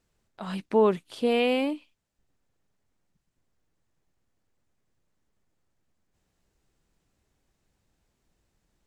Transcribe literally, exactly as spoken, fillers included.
Ay, ¿por qué?